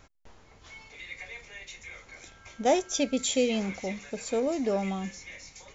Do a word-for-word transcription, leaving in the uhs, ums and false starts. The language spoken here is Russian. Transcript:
дайте вечеринку поцелуй дома